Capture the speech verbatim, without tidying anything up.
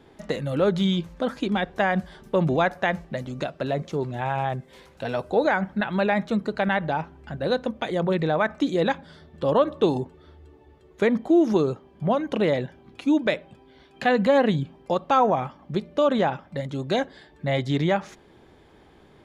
teknologi, perkhidmatan, pembuatan dan juga pelancongan. Kalau korang nak melancong ke Kanada, antara tempat yang boleh dilawati ialah Toronto, Vancouver, Montreal, Quebec, Calgary, Ottawa, Victoria dan juga Nigeria.